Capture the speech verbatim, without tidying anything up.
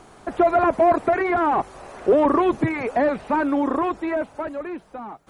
de la portería, Urruti, el San Urruti españolista.